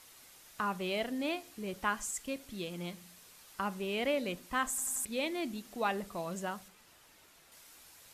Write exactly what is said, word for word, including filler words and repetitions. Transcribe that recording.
Averne le tasche piene. Avere le tasche piene di qualcosa.